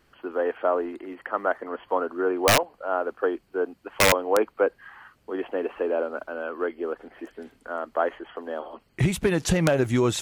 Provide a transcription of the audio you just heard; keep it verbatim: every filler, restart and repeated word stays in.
the V F L, he, he's come back and responded really well uh, the, pre, the the following week, but we just need to see that on a, on a regular, consistent uh, basis from now on. He's been a teammate of yours